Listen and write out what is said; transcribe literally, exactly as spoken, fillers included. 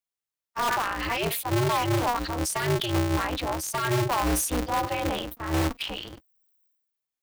阿爸喺粉嶺皇后山徑買咗三磅士多啤梨返屋企。